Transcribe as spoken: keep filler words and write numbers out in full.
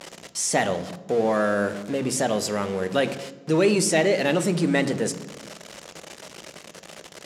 settle, or maybe settle is the wrong word. Like, the way you said it, and I don't think you meant it this